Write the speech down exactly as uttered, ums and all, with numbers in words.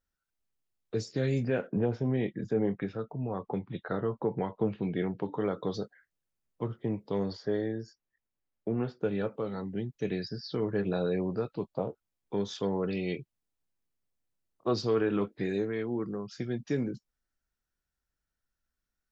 Es que ahí ya, ya se me, se me empieza como a complicar o como a confundir un poco la cosa, porque entonces uno estaría pagando intereses sobre la deuda total o sobre, o sobre lo que debe uno, ¿sí me entiendes?